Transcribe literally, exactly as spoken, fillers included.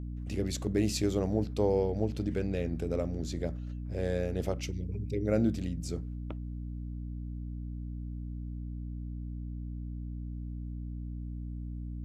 Ti capisco benissimo, io sono molto, molto dipendente dalla musica, eh, ne faccio veramente un grande utilizzo.